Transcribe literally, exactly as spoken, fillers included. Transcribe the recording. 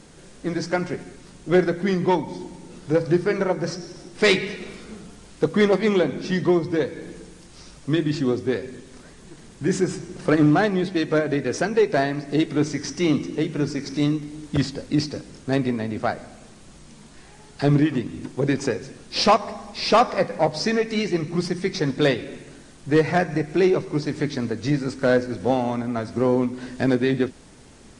in this country, where the Queen goes, the defender of the faith, the Queen of England, she goes there. Maybe she was there. This is from in my newspaper dated Sunday Times, April sixteenth, April sixteenth, Easter, Easter, nineteen ninety-five. I'm reading what it says. Shock, shock at obscenities in crucifixion play. They had the play of crucifixion, that Jesus Christ was born and has grown, and at the age of